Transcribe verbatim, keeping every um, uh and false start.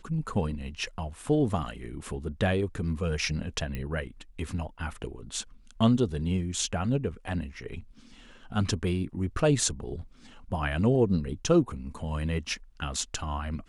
coinage of full value for the day of conversion at any rate, if not afterwards, under the new standard of energy, and to be replaceable by an ordinary token coinage as time